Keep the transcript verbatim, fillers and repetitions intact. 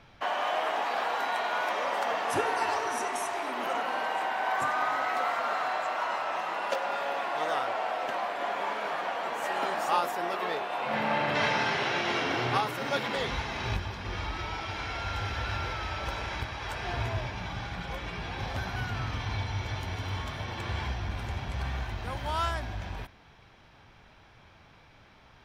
Hold on. Austin, look at me. Austin, look at me.